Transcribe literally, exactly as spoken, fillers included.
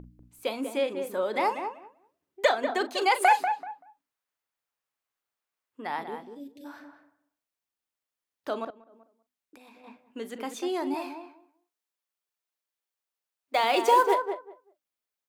先生に相談？どんと来なさい。なるほど。友って難しいよね。大丈夫。